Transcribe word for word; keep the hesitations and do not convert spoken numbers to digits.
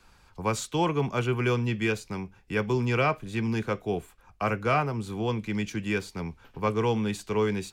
Восторгом оживлен небесным, я был не раб земных оков, органом звонким и чудесным в огромной стройности